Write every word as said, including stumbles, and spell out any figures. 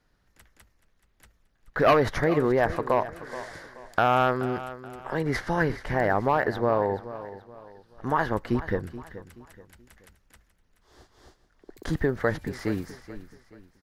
Oh, it's tradable, yeah, I forgot. Um, I mean, he's five K, I might as well, I might as well keep him. Keep him for S P Cs.